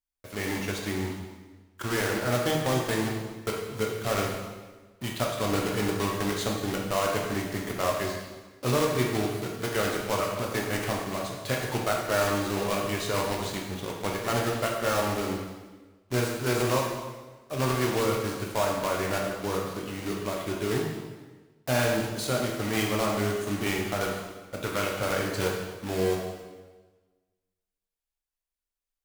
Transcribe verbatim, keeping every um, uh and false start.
definitely an interesting career. And I think one thing that, that kind of you touched on in the book, and it's something that I definitely think about, is a lot of people that, that go into product, I think they come from like sort of technical backgrounds, or like yourself, obviously from sort of project management background, and there's there's a lot a lot of your work is defined by the amount of work that you look like you're doing. And certainly for me, when I moved from being kind of a developer into more